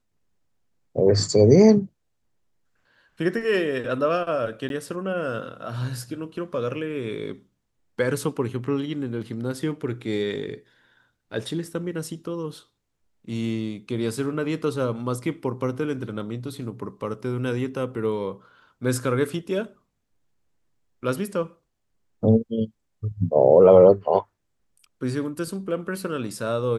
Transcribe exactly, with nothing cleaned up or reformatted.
Este, bien. Fíjate que andaba, quería hacer una... Ah, es que no quiero pagarle perso, por ejemplo, a alguien en el gimnasio porque al chile están bien así todos. Y quería hacer una dieta, o sea, más que por parte del entrenamiento, sino por parte de una dieta, pero me descargué Fitia. ¿Lo has visto? Mm, No, la verdad no. Pues según te es un plan personalizado